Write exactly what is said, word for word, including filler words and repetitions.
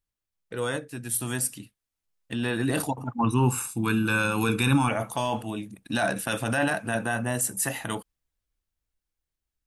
روايات ديستوفيسكي، ال- الإخوة كارامازوف وال- والجريمة والعقاب وال... لا ف- فده لا ده ده ده سحر.